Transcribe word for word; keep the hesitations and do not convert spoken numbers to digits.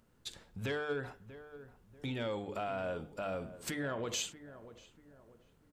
they're, you know, uh, uh, figuring out which